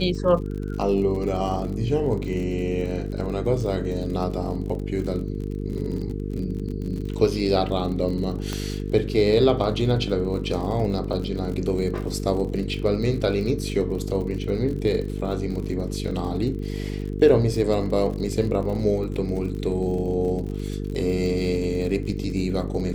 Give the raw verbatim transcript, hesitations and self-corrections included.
viso? Allora, diciamo che è una cosa che è nata un po' più dal, mm, così da random, perché la pagina ce l'avevo già, una pagina che- dove postavo principalmente all'inizio, postavo principalmente frasi motivazionali, però mi sembrava, mi sembrava molto molto eh, ripetitiva come